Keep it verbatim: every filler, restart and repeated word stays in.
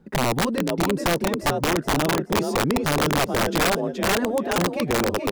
Navodaya team સાથે board ટુર્નામેન્ટની semi ફાઇનલમાં પહોંચ્યા ત્યારે હું ચોંકી ગયો હતો.